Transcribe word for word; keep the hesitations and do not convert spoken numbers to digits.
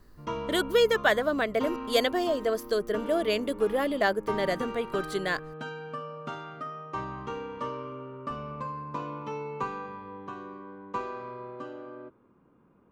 ఋగ్వేద పదవ మండలం ఎనభై ఐదవ స్తోత్రంలో రెండు గుర్రాలు లాగుతున్న రథంపై కూర్చున్న